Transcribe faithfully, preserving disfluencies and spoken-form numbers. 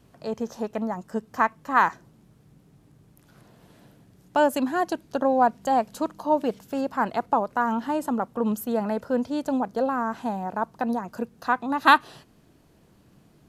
เอ ที เค กันอย่างคึกคักค่ะเปิดสิบห้าจุดตรวจแจกชุดโควิดฟรีผ่านแอปเป๋าตังให้สำหรับกลุ่มเสี่ยงในพื้นที่จังหวัดยะลาแห่รับกันอย่างคึกคักนะคะ